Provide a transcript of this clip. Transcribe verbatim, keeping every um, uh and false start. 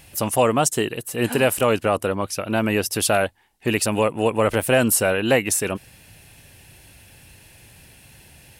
som formas tidigt. Är det inte det Freud pratar om också? Nej, men just hur, så här, hur liksom vår, vår, våra preferenser läggs i dem.